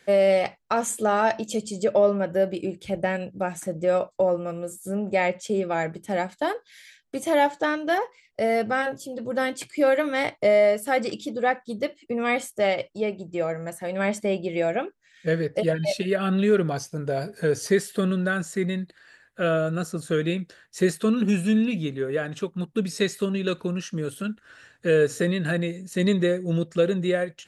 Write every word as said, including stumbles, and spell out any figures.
Ee, asla iç açıcı olmadığı bir ülkeden bahsediyor olmamızın gerçeği var bir taraftan. Bir taraftan da e, ben şimdi buradan çıkıyorum ve e, sadece iki durak gidip üniversiteye gidiyorum mesela üniversiteye giriyorum. Evet, yani şeyi anlıyorum aslında. Ee, Ses tonundan senin e, nasıl söyleyeyim? Ses tonun hüzünlü geliyor. Yani çok mutlu bir ses tonuyla konuşmuyorsun. Ee, senin hani senin de umutların diğer